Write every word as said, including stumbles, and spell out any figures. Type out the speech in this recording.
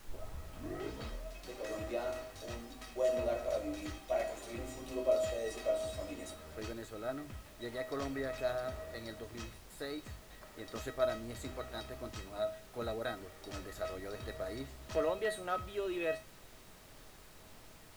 de Colombia un buen lugar para vivir, para construir un futuro para ustedes y para sus familias? Soy venezolano, llegué a Colombia acá en el dos mil seis y entonces para mí es importante continuar colaborando con el desarrollo de este país. Colombia es una biodiversidad